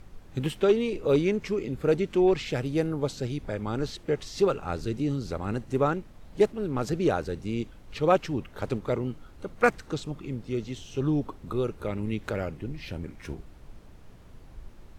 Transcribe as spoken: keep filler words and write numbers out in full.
ہندوستٲنی ٲییٖن چھُ انفرٲدی طور شہرین و صحیح پیمانس پٮ۪ٹھ سول آزٲدی ہٕنٛز ضمانت دِوان، یتھ منٛز مذہبی آزٲدی، چھُوا چھوٗت ختم کرُن تہٕ پرٛٮ۪تھ قٕسمُک امتیٲزی سلوٗک غٲر قونوٗنی قرار دِیُن شٲمِل چھُ۔